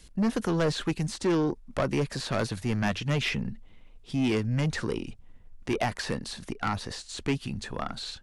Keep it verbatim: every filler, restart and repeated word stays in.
Nevertheless, we can still, by the exercise of the imagination, hear mentally the accents of the artist speaking to us.